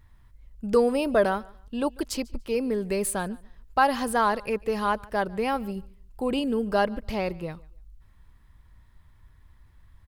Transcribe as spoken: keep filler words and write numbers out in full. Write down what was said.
ਦੋਵੇਂ ਬੜਾ ਲੁਕ-ਛਿਪ ਕੇ ਮਿਲਦੇ ਸਨ, ਪਰ ਹਜ਼ਾਰ ਇਹਤਿਆਤ ਕਰਦਿਆਂ ਵੀ ਕੁੜੀ ਨੂੰ ਗਰਭ ਠਹਿਰ ਗਿਆ.